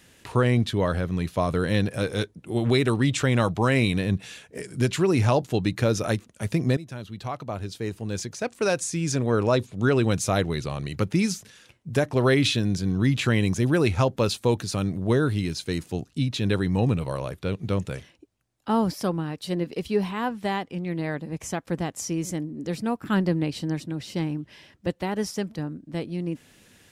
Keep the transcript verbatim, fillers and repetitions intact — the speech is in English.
praying to our Heavenly Father, and a, a way to retrain our brain. And that's really helpful because I, I think many times we talk about his faithfulness, except for that season where life really went sideways on me. But these declarations and retrainings, they really help us focus on where he is faithful each and every moment of our life, don't, don't they? Oh, so much. And if, if you have that in your narrative, except for that season, there's no condemnation, there's no shame, but that is a symptom that you need